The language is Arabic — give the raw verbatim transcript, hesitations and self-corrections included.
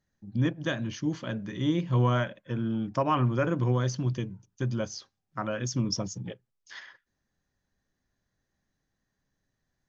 بنبدأ نشوف قد إيه هو ال... طبعا المدرب هو اسمه تيد تيد لاسو، على اسم المسلسل يعني.